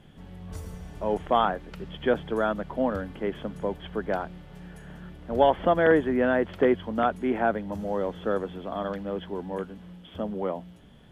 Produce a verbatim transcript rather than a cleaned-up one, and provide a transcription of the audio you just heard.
oh five. It's just around the corner in case some folks forgot. And while some areas of the United States will not be having memorial services honoring those who were murdered, some will.